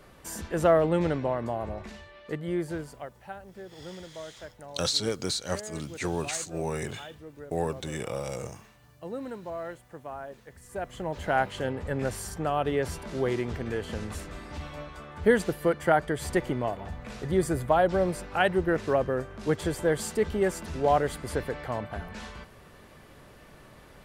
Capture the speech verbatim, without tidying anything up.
This is our aluminum bar model. It uses our patented aluminum bar technology. I said this after the George Floyd or the uh, aluminum bars provide exceptional traction in the snottiest wading conditions. Here's the Foot Tractor sticky model. It uses Vibrams HydroGrip rubber, which is their stickiest water-specific compound.